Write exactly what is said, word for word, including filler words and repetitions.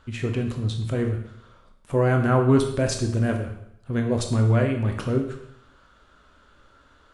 Show gentleness and favour, for I am now worse bested than ever, having lost my way, my cloak.